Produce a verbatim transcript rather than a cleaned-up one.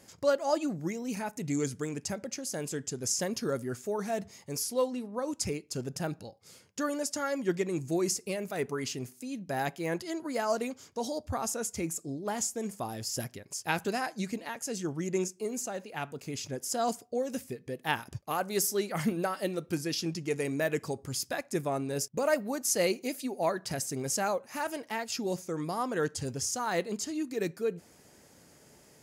But all you really have to do is bring the temperature sensor to the center of your forehead and slowly rotate to the temple. During this time, you're getting voice and vibration feedback, and in reality, the whole process takes less than five seconds. After that, you can access your readings inside the application itself or the Fitbit app. Obviously, I'm not in the position to give a medical perspective on this, but I would say if you are testing this out, have an actual thermometer to the side until you get a good